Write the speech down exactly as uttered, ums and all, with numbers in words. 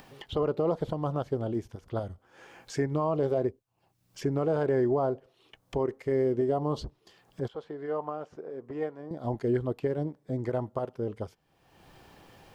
Sobre todo los que son más nacionalistas, claro. Si no les daría, si no les daría igual, porque, digamos, esos idiomas eh, vienen, aunque ellos no quieran, en gran parte del castellano.